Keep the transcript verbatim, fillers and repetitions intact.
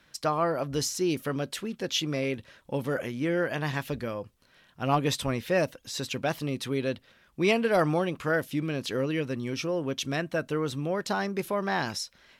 Star of the Sea, from a tweet that she made over a year and a half ago. On August twenty-fifth, Sister Bethany tweeted, "We ended our morning prayer a few minutes earlier than usual, which meant that there was more time before Mass.